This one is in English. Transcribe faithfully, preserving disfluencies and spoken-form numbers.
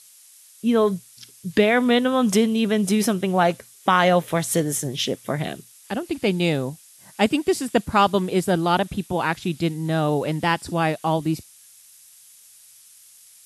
you know, bare minimum didn't even do something like file for citizenship for him. I don't think they knew. I think this is the problem, is a lot of people actually didn't know, and that's why all these